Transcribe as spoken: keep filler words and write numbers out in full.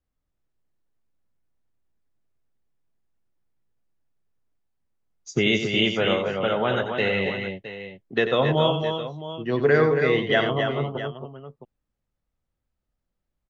Sí, sí, pero, pero bueno, este, de todos modos, yo creo que ya más o menos